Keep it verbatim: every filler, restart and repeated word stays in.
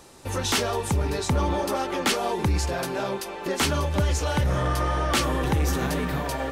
For shows when there's no more rock and roll, at least I know there's no place like home.